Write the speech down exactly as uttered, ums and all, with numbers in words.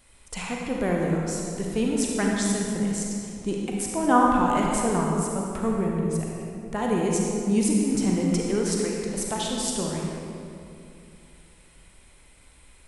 To Hector Berlioz, the famous French symphonist, the exponent par excellence of program music, that is, music intended to illustrate a special story.